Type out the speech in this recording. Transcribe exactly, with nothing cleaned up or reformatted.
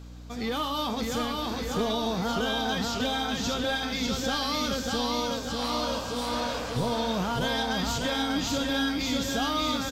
یا حسین گوهر عشقم شده ایثار تو، گوهر عشقم شده ایثار